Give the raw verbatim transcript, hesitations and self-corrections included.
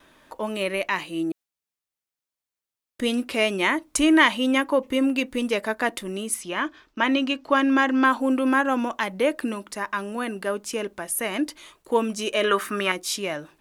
ong'ere ahinya. Piny Kenya tin ahinya kopim gi pinje kaka Tunisia, manigi kwan mar mahundu maromo adek nukta ang'wen gi auchiel pasent kuom ji eluf mia achiel.